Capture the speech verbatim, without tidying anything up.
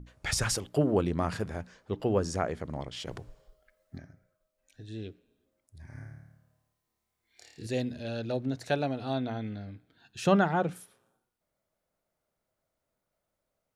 بإحساس القوة اللي ما أخذها، القوة الزائفة من وراء الشابو. عجيب. زين، لو بنتكلم الآن عن شلون أعرف